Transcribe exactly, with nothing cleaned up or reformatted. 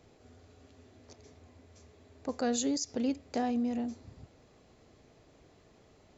покажи сплит таймеры